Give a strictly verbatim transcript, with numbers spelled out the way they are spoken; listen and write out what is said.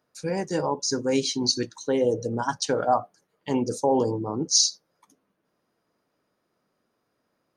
Further observations would clear the matter up in the following months.